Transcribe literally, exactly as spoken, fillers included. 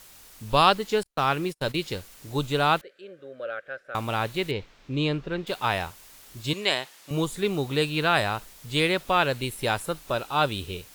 बाद इच सतारमीं सदी च गुजरात हिंदू मराठा सामराज्य दे नियंत्रण च आया, जि'न्नै मुस्लिम मुगलें गी र्हाया जेह्‌ड़े भारत दी सियासत पर हावी हे।